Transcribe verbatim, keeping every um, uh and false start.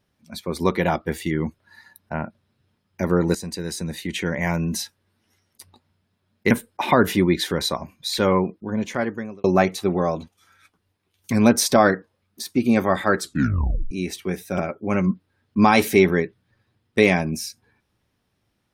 I suppose, look it up if you uh, ever listen to this in the future. And it's a hard few weeks for us all. So we're going to try to bring a little light to the world. And let's start, speaking of our hearts east, with uh, one of my favorite bands.